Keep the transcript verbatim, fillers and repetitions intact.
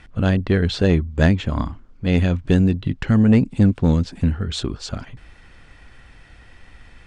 but I dare say Bagshaw may have been the determining influence in her suicide.